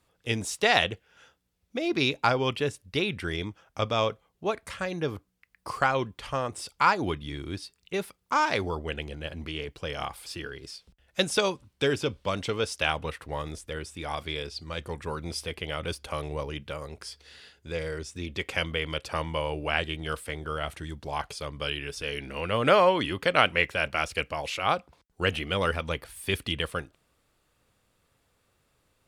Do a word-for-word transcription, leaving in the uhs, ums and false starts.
Instead, maybe I will just daydream about what kind of crowd taunts I would use if I were winning an N B A playoff series. And so there's a bunch of established ones. There's the obvious Michael Jordan sticking out his tongue while he dunks. There's the Dikembe Mutombo wagging your finger after you block somebody to say, no, no, no, you cannot make that basketball shot. Reggie Miller had like fifty different